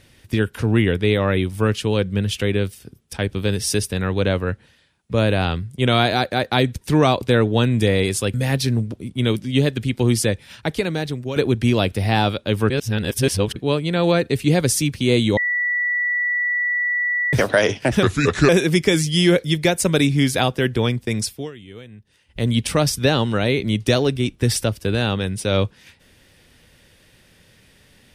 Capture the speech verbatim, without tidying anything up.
their career. They are a virtual administrative type of an assistant or whatever. But, um, you know, I, I, I threw out there one day, it's like, imagine, you know, you had the people who say, I can't imagine what it would be like to have a virtual assistant. Well, you know what? If you have a C P A, you are. Right. Because you, you've got somebody who's out there doing things for you, and, and you trust them, right? And you delegate this stuff to them. And so